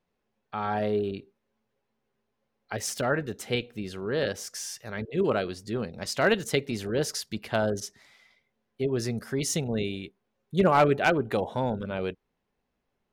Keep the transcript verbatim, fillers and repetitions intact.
I I started to take these risks, and I knew what I was doing. I started to take these risks because it was increasingly, you know, I would I would go home and I would